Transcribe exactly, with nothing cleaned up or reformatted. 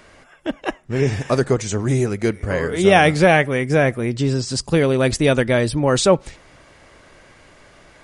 Maybe other coaches are really good prayers. Yeah, exactly, exactly. Jesus just clearly likes the other guys more. So